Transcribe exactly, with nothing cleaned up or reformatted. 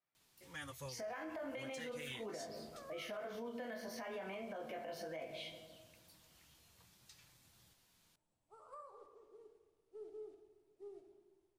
Seran també més obscures. Això resulta necessàriament del que precedeix.